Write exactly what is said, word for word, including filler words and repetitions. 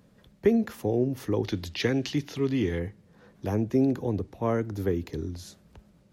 Pink foam floated gently through the air, landing on the parked vehicles.